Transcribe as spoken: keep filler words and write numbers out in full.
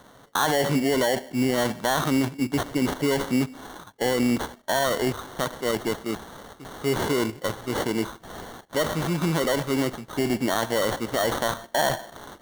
aber auf dem Urlaub, wir waren ein bisschen surfen und oh, ich sag's euch, es ist so schön, es ist so schön. Ich werde versuchen, halt auch irgendwas zu predigen, aber es ist einfach, oh,